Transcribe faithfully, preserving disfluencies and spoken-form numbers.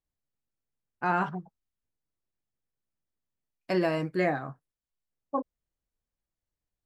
Ajá, en la de empleado.